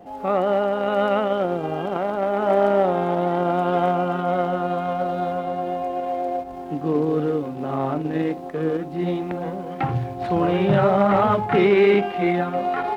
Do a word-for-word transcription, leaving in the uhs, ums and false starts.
गुरु नानक जी ने सुनिया देखिया